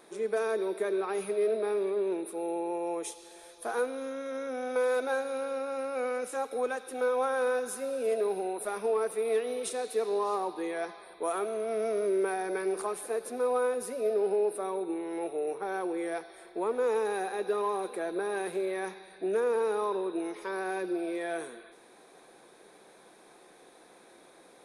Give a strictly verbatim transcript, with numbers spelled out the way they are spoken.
الجبال كالعهن المنفوش فأما من ثقلت موازينه فهو في عيشة راضية وأما من خفت موازينه فأمه هاوية وما أدراك ما هي نار حامية.